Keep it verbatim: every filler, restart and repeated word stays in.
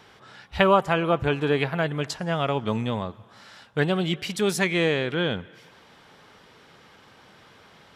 해와 달과 별들에게 하나님을 찬양하라고 명령하고, 왜냐하면 이 피조 세계를